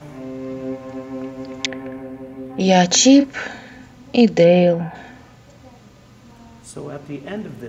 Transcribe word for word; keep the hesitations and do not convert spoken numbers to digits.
Я Чип и Дейл.